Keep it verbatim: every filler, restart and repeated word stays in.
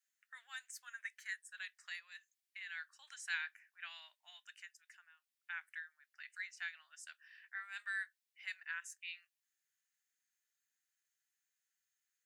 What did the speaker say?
For once, one of the kids that I'd play with in our cul-de-sac, we'd all, all the kids would come out after and we'd play freeze tag and all this stuff. I remember him asking,